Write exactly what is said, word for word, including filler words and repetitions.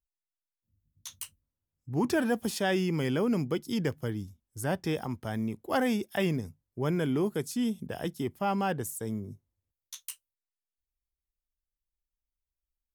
Butar dafa shayi mai launin baƙi da fari za ta yi amfani ƙwarai ainun wannan lokaci da ake fama da sanyi.